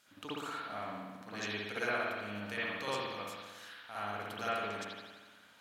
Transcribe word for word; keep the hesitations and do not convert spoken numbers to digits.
тук, а, понеже ви предавате на тема този път, а, преподавателите